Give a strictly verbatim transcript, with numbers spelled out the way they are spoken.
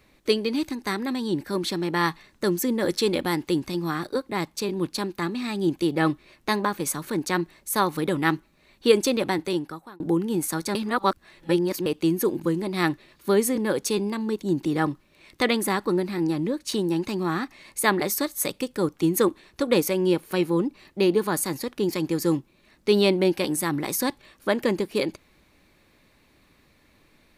Tính đến hết tháng tám năm hai nghìn không trăm hai mươi ba, tổng dư nợ trên địa bàn tỉnh Thanh Hóa ước đạt trên một trăm tám mươi hai nghìn tỷ đồng, tăng ba phẩy sáu phần trăm so với đầu năm. Hiện trên địa bàn tỉnh có khoảng bốn nghìn sáu trăm doanh nghiệp tín dụng với ngân hàng với dư nợ trên năm mươi nghìn tỷ đồng. Theo đánh giá của Ngân hàng Nhà nước chi nhánh Thanh Hóa, giảm lãi suất sẽ kích cầu tín dụng, thúc đẩy doanh nghiệp vay vốn để đưa vào sản xuất kinh doanh tiêu dùng. Tuy nhiên, bên cạnh giảm lãi suất, vẫn cần thực hiện